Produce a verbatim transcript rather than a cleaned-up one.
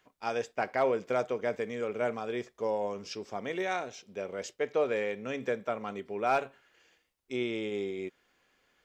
ha destacado el trato que ha tenido el Real Madrid con su familia, de respeto, de no intentar manipular y